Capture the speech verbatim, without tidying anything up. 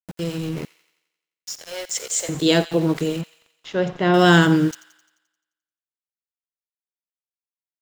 que se sentía como que yo estaba